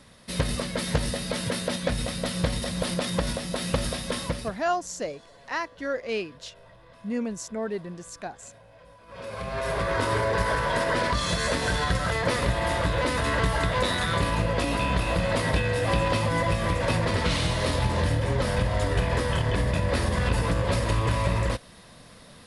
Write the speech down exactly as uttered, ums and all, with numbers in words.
For hell's sake, act your age, Newman snorted in disgust.